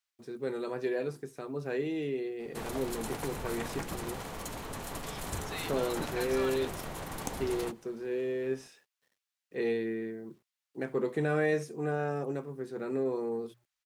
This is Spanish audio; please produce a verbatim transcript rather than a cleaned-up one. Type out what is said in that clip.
Entonces, bueno, la mayoría de los que estábamos ahí éramos gente como traviesitos, ¿no? Sí, no, Entonces, alcanzadores. sí, entonces, eh, me acuerdo que una vez una, una profesora nos,